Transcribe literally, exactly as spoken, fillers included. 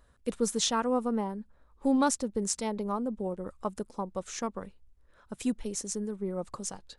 It was the shadow of a man who must have been standing on the border of the clump of shrubbery, a few paces in the rear of Cosette.